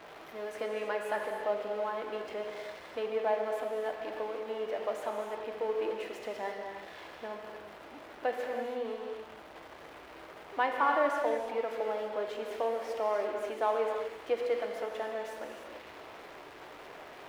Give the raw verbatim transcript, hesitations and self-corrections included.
And it was going to be my second book, and he wanted me to maybe write about something that people would read, about someone that people would be interested in. You know? But for me, my father is full of beautiful language. He's full of stories. He's always gifted them so generously.